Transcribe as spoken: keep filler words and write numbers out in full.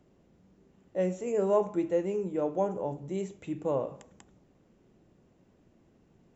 and sing along pretending you're one of these people